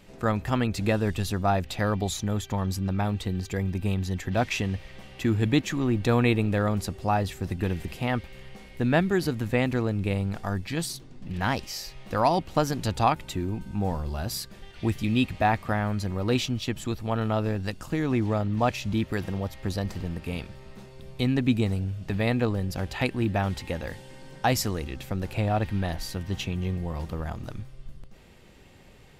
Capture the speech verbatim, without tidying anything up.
From coming together to survive terrible snowstorms in the mountains during the game's introduction, to habitually donating their own supplies for the good of the camp, the members of the Van der Linde gang are just nice. They're all pleasant to talk to, more or less, with unique backgrounds and relationships with one another that clearly run much deeper than what's presented in the game. In the beginning, the Van der Lindes are tightly bound together, isolated from the chaotic mess of the changing world around them.